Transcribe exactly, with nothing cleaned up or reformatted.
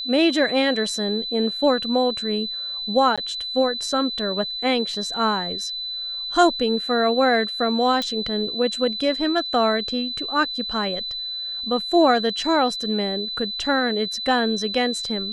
Major Anderson in Fort Moultrie watched Fort Sumter with anxious eyes, hoping for a word from Washington which would give him authority to occupy it before the Charleston men could turn its guns against him.